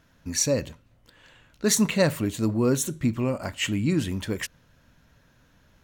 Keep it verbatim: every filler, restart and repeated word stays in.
being said. Listen carefully to the words that people are actually using to express